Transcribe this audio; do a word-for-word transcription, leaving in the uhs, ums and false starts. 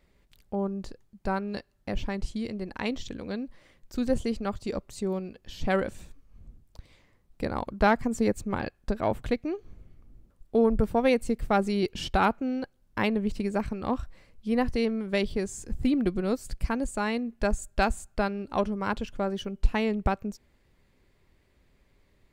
Und dann erscheint hier in den Einstellungen zusätzlich noch die Option Sheriff. Genau, da kannst du jetzt mal draufklicken. Und bevor wir jetzt hier quasi starten, eine wichtige Sache noch. Je nachdem, welches Theme du benutzt, kann es sein, dass das dann automatisch quasi schon Teilen-Buttons